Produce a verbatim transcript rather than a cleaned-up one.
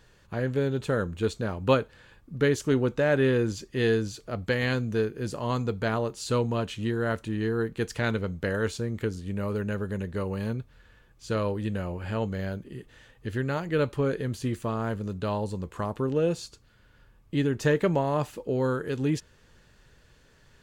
I invented a term just now, but basically what that is, is a band that is on the ballot so much year after year, it gets kind of embarrassing because, you know, they're never going to go in. So, you know, hell, man, if you're not going to put M C five and the Dolls on the proper list, either take them off or at least